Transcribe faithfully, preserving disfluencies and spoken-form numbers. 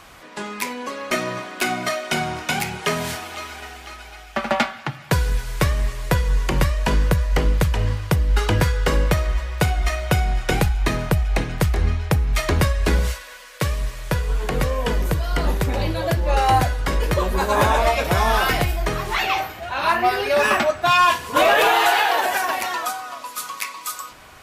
Amalia putar.